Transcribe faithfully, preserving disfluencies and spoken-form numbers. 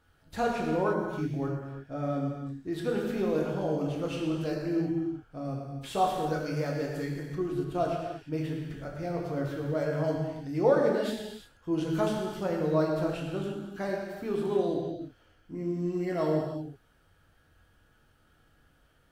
touch of an organ keyboard um, is going to feel at home, especially with that new uh, software that we have that improves the touch, makes a, a piano player feel right at home. And the organist, who's accustomed to playing a light touch, and doesn't kind of feels a little, you know,